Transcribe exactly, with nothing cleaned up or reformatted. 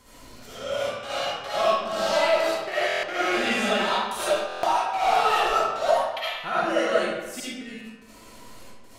How did it like see?